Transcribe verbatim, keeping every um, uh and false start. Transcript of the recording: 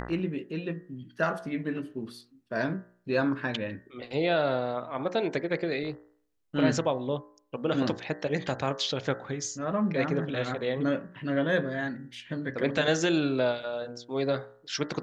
ايه اللي بي... ايه اللي بتعرف تجيب منه فلوس، فاهم؟ دي اهم حاجه يعني. ما هي عامة انت كده كده ايه، كل امم. هيسيب على الله، ربنا يحطك في الحتة اللي انت هتعرف تشتغل فيها كويس يا رب يا كده عم، كده في الاخر احنا يعني. احنا احنا غلابه يعني، مش حمل طب الكلام انت ده. نازل آه، اسمه ايه ده، شو انت